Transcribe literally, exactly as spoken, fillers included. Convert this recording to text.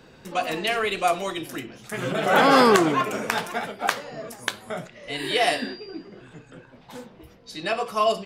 and narrated by Morgan Freeman. And yet, she never calls me